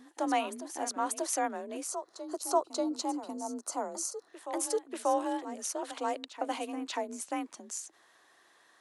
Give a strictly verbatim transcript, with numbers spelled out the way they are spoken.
Domain, as master of ceremonies, had sought Jane Champion on the terrace, and stood before her in the soft light of the hanging Chinese lanterns.